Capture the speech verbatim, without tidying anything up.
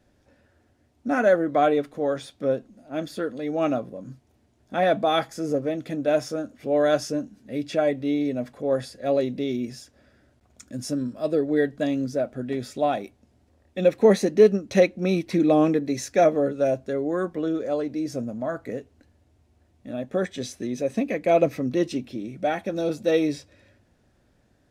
Not everybody, of course, but I'm certainly one of them. I have boxes of incandescent, fluorescent, H I D, and of course L E Ds, and some other weird things that produce light. And of course it didn't take me too long to discover that there were blue L E Ds on the market, and I purchased these. I think I got them from DigiKey. Back in those days,